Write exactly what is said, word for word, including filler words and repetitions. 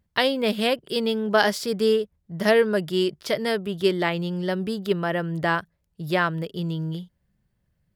ꯑꯩꯅ ꯍꯦꯛ ꯏꯅꯤꯡꯕ ꯑꯁꯤꯗꯤ ꯙꯔꯃꯒꯤ ꯆꯠꯅꯕꯤꯒꯤ ꯂꯥꯏꯅꯤꯡ ꯂꯝꯕꯤꯒꯤ ꯃꯔꯝꯗ ꯌꯥꯝꯅ ꯏꯅꯤꯡꯢ꯫